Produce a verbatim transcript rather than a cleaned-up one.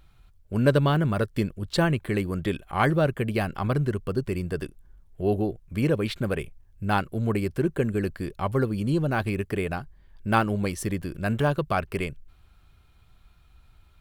உன்னதமான மரத்தின் உச்சாணிக் கிளை ஒன்றில் ஆழ்வார்க்கடியான் அமர்ந்திருப்பது தெரிந்தது. ஓகோ வீர வைஷ்ணவரே, நான் உம்முடைய திருக்கண்களுக்கு அவ்வளவு இனியவனாக இருக்கிறேனா? நான் உம்மை சிறிது நன்றாகப் பார்க்கிறேன்.